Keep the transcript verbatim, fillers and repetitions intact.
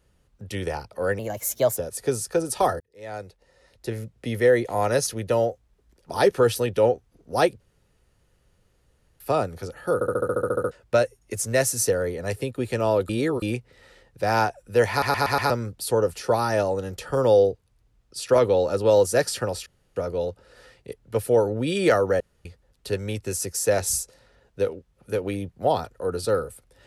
do that or any like skill sets because because it's hard. And to be very honest, we don't, I personally don't like fun because it hurts, but it's necessary. And I think we can all agree that there has ha- ha- some sort of trial and internal struggle as well as external struggle before we are ready to meet the success that that we want or deserve.